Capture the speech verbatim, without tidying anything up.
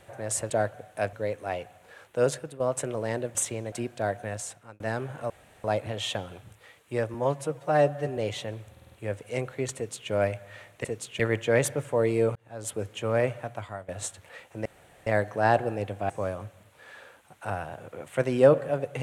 darkness, a dark of great light. Those who dwelt in the land of sea and a deep darkness, on them a light has shone. You have multiplied the nation. You have increased its joy. They rejoice before you as with joy at the harvest, and they are glad when they divide spoil. Uh, for the yoke of